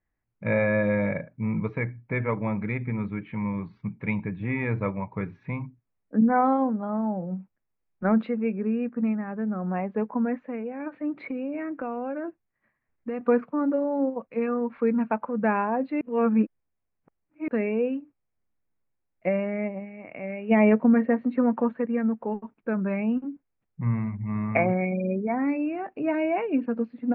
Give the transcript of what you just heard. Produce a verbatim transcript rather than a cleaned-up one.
É, você teve alguma gripe nos últimos trinta dias, alguma coisa assim? Não, não, não tive gripe nem nada não, mas eu comecei a sentir agora, depois quando eu fui na faculdade, houve, sei, é, é, e aí eu comecei a sentir uma coceirinha no corpo também, Uhum. é, e aí, e aí é isso, eu tô sentindo